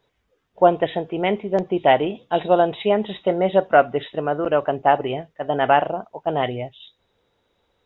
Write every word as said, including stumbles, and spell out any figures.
Quant a sentiment identitari, els valencians estem més a prop d'Extremadura o Cantàbria que de Navarra o Canàries.